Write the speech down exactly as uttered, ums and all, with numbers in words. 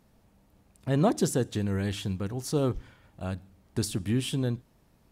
And not just that generation, but also uh, distribution and